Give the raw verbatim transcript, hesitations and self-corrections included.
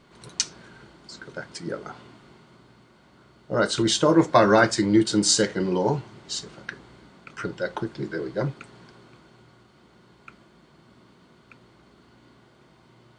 Let's go back to yellow. Alright, so we start off by writing Newton's second law. Let's see if I can print that quickly. There we go.